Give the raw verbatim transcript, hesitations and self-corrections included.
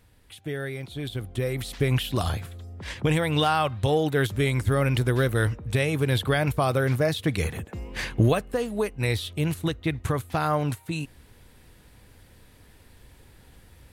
Experiences of Dave Spink's life. When hearing loud boulders being thrown into the river, Dave and his grandfather investigated. What they witnessed inflicted profound fear.